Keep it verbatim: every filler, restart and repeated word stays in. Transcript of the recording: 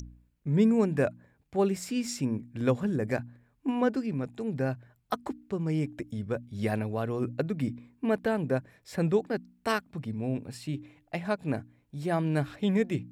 ꯃꯤꯉꯣꯟꯗ ꯄꯣꯂꯤꯁꯤꯁꯤꯡ ꯂꯧꯍꯜꯂꯒ ꯃꯗꯨꯒꯤ ꯃꯇꯨꯡꯗ ꯑꯀꯨꯞꯄ ꯃꯌꯦꯛꯇ ꯏꯕ ꯌꯥꯅꯋꯥꯔꯣꯜ ꯑꯗꯨꯒꯤ ꯃꯇꯥꯡꯗ ꯁꯟꯗꯣꯛꯅ ꯇꯥꯛꯄꯒꯤ ꯃꯋꯣꯡ ꯑꯁꯤ ꯑꯩꯍꯥꯛꯅ ꯌꯥꯝꯅ ꯍꯩꯅꯗꯦ ꯫